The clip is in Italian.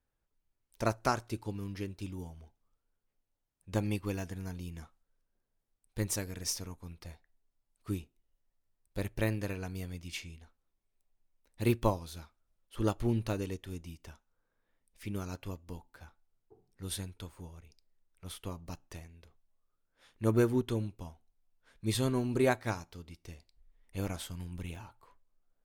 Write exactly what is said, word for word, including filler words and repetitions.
trattarti come un gentiluomo. Dammi quell'adrenalina. Pensa che resterò con te, qui, per prendere la mia medicina. Riposa sulla punta delle tue dita, fino alla tua bocca. Lo sento fuori, lo sto abbattendo. Ne ho bevuto un po', mi sono ubriacato di te e ora sono ubriaco.